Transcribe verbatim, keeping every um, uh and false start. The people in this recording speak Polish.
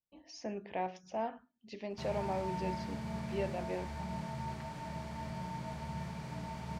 Syn krawca, dziewięcioro małych dzieci, bieda wielka.